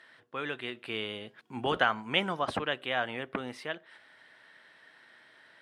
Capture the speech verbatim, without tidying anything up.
pueblo que, que bota menos basura que a nivel provincial.